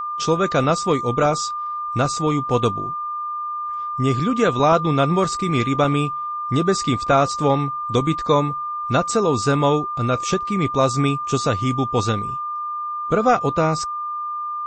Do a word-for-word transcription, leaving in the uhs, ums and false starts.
človeka na svoj obraz, na svoju podobu. Nech ľudia vládnu nad morskými rybami, nebeským vtáctvom, dobytkom, nad celou zemou a nad všetkými plazmi, čo sa hýbu po zemi. Prvá otázka.